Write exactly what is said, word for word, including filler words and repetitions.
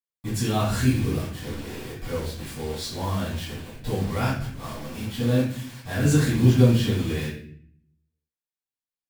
יצירה הכי גדולה של Pearls Before Swine, של טום ראפ, האמנית שלהם. היה לזה חידוש גם של